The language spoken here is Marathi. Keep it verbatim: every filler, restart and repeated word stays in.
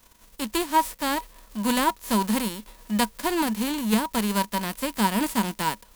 इतिहासकार गुलाब चौधरी दख्खनमधील या परिवर्तनाचे कारण सांगतात.